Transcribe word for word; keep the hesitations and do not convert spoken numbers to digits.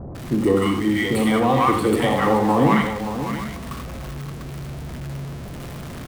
Go use the Camelot to take out more money.